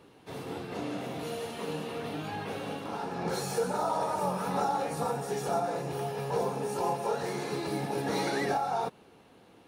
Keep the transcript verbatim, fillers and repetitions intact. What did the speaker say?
Genau dreiundzwanzig sein und so verliebt wieder.